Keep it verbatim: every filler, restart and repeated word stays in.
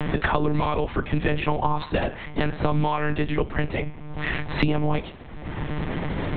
the color model for conventional offset and some modern digital printing. See, I'm like